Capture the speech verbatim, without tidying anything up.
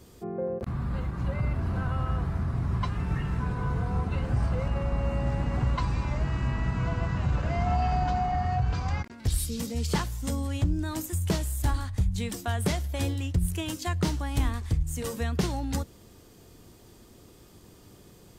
Se deixar fluir, não se esqueça de fazer feliz quem te acompanhar. Se o vento muda